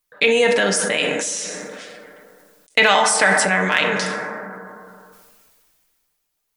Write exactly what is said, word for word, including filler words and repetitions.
any of those things. It all starts in our mind.